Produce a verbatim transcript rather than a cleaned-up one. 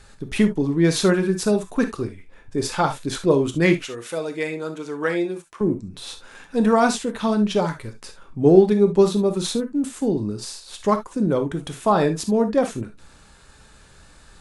The pupil reasserted itself quickly. This half-disclosed nature fell again under the reign of prudence, and her astrakhan jacket, moulding a bosom of a certain fullness, struck the note of defiance more definite.